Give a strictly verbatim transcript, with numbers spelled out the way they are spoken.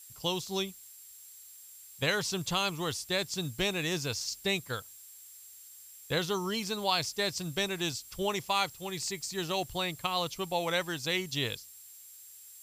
closely, there are some times where Stetson Bennett is a stinker. There's a reason why Stetson Bennett is twenty-five, twenty-six years old playing college football, whatever his age is.